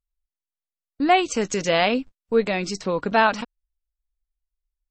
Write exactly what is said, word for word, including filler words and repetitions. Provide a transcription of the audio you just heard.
Later today, we're going to talk about